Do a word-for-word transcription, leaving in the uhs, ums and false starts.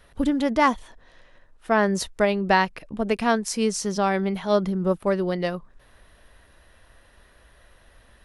Put him to death!" Franz sprang back, but the Count seized his arm and held him before the window.